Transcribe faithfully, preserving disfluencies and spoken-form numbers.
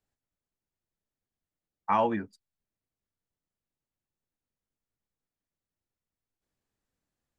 Ah, obvio.